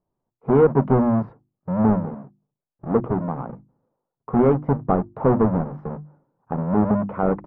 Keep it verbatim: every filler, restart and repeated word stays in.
Here begins Moomin, Little My, created by Tove Jansson and Moomin character